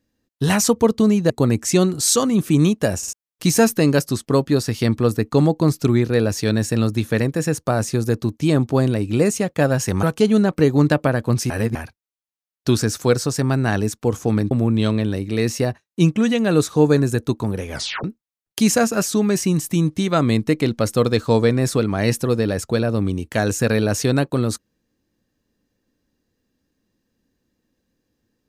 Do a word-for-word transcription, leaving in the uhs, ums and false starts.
Las oportunidades de conexión son infinitas. Quizás tengas tus propios ejemplos de cómo construir relaciones en los diferentes espacios de tu tiempo en la iglesia cada semana. Pero aquí hay una pregunta para considerar. ¿Tus esfuerzos semanales por fomentar comunión en la iglesia incluyen a los jóvenes de tu congregación? Quizás asumes instintivamente que el pastor de jóvenes o el maestro de la escuela dominical se relaciona con los